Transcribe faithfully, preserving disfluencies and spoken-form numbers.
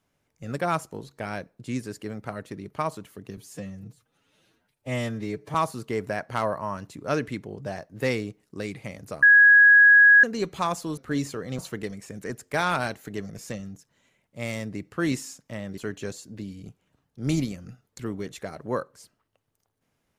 in the Gospels, God, Jesus giving power to the apostles to forgive sins. And the apostles gave that power on to other people that they laid hands on. And the apostles, priests, or anyone's forgiving sins. It's God forgiving the sins. And the priests and these are just the medium through which God works.